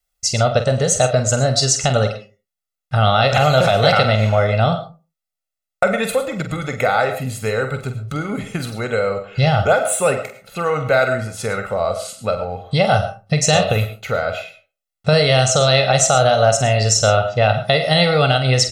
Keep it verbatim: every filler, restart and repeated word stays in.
you know, but then this happens and then it's just kind of like, I don't know, I, I don't know if I like him anymore, you know? I mean, it's one thing to boo the guy if he's there, but to boo his widow, yeah, that's like throwing batteries at Santa Claus level. Yeah, exactly. Trash. But yeah, so I, I saw that last night. I just saw, yeah, I, and everyone on E S